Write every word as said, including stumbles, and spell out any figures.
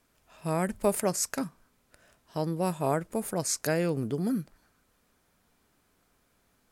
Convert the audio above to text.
Hard på flaska. Han var hard på flaska i ungdommen.